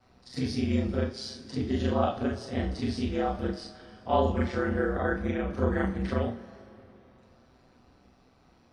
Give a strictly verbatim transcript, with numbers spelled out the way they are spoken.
C C D inputs, two digital outputs, and two C D outputs, all of which are under Arduino program control.